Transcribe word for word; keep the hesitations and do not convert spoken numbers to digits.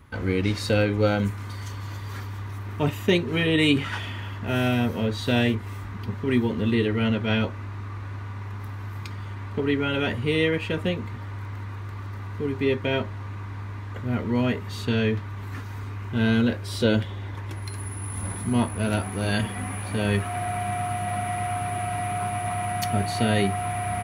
really. So um, I think really uh, I'd say I probably want the lid around about probably around about here-ish. I think probably be about about right. So uh, let's uh, mark that up there. So I'd say